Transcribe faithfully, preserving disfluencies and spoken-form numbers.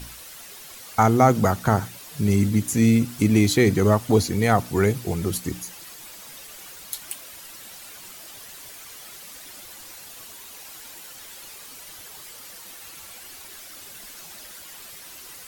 Alágbàká ní ibi tí iléeṣẹ́ ìjọba pọ̀ sí ní Àkúrẹ́, Ondo State.